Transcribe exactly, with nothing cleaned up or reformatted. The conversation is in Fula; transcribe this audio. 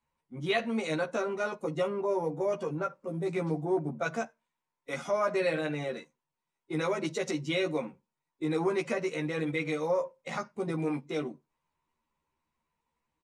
ngiyatmi e natal ngal ko jangowo goto naɗɗo mbege mo goobu baka e hoodere ranere ina waɗi cate jeegom ina woni kadi e nder mbege o e hakkunde mum teru